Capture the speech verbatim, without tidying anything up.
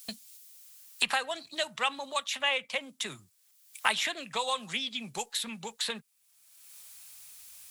If I want to know Brahman, what should I attend to? I shouldn't go on reading books and books and